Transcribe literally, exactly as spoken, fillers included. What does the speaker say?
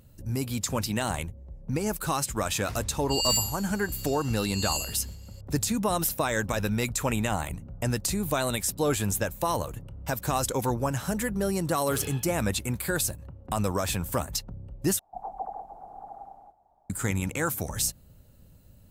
MiG twenty-nine, may have cost Russia a total of one hundred four million dollars. The two bombs fired by the MiG twenty-nine and the two violent explosions that followed have caused over one hundred million dollars in damage in Kherson on the Russian front. This Ukrainian Air Force